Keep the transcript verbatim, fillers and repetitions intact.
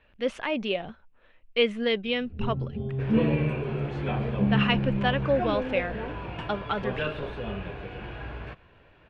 This idea is Libyan public, the hypothetical welfare of other people.